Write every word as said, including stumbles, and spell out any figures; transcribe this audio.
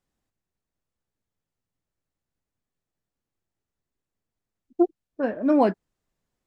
对，那我